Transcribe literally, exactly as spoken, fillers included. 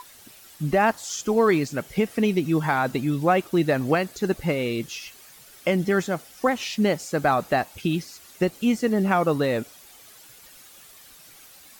that story is an epiphany that you had that you likely then went to the page, and there's a freshness about that piece that isn't in How to Live.